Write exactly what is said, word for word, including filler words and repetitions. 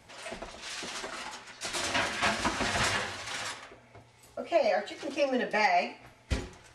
Okay, our chicken came in a bag.